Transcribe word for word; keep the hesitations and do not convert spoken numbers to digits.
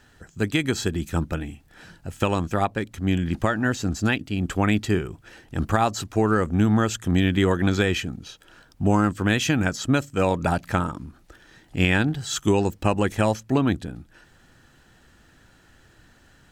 The Gigacity Company, a philanthropic community partner since nineteen twenty-two and proud supporter of numerous community organizations. More information at smithville dot com. And School of Public Health Bloomington,